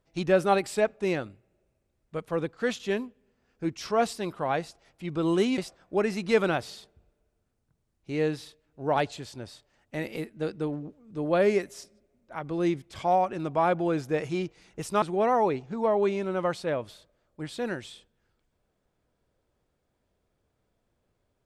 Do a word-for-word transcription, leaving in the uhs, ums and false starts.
He does not accept them. But for the Christian who trusts in Christ, if you believe, what has He given us? His righteousness. And it, the, the, the way it's, I believe, taught in the Bible is that He, it's not, what are we? Who are we in and of ourselves? We're sinners.